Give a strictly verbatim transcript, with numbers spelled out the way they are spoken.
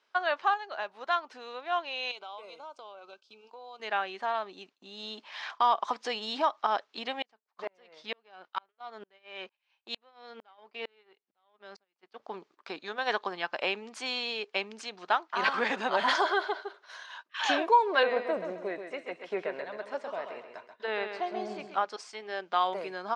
무당을 파는 거, 아니, 무당 두 명이 나오긴 네. 하죠. 약간 김고은이랑 이 사람이 이, 이 아 갑자기 이형 아 이름이 갑자기 네. 기억이 안, 안 나는데 이분 나오기 나오면서 이제 조금 이렇게 유명해졌거든요. 약간 엠지 엠지 무당이라고 아. 해야 되나요? 김고은 말고 또 누구였지? 제 기억이 안 나요. 한번 찾아봐야 되겠다. 네, 최민식 아저씨는 나오기는 네.